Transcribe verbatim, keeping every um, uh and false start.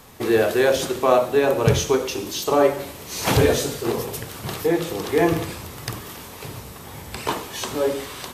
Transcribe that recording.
There, there's the part there where I switch and strike. There's the throw. Okay, so again, strike.